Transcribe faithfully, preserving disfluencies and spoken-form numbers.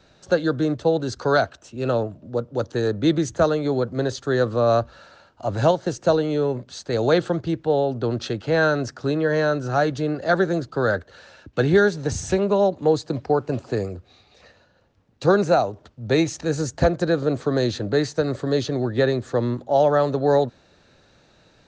that you're being told is correct. You know, what, what the Bibi's telling you, what Ministry of, uh, of Health is telling you, stay away from people, don't shake hands, clean your hands, hygiene, everything's correct. But here's the single most important thing. Turns out, based, this is tentative information, based on information we're getting from all around the world,